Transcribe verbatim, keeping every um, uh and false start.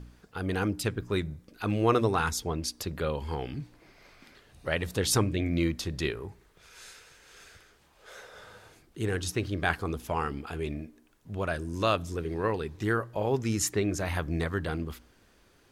I mean, I'm typically, I'm one of the last ones to go home, right? If there's something new to do. You know, just thinking back on the farm, I mean, what I loved living rurally, there are all these things I have never done before.